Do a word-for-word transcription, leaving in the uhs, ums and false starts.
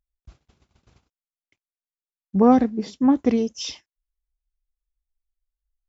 барби смотреть